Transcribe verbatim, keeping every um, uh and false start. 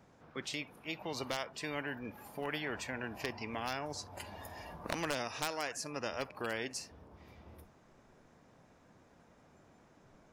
which e- equals about two hundred forty or two hundred fifty miles. I'm going to highlight some of the upgrades.